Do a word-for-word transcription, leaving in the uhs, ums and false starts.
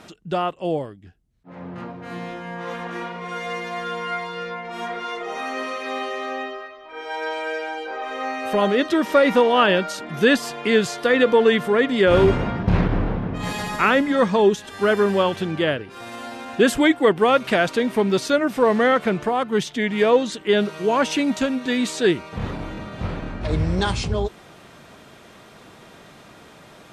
dot org. From Interfaith Alliance, this is State of Belief Radio. I'm your host, Reverend Welton Gaddy. This week we're broadcasting from the Center for American Progress Studios in Washington, D C A national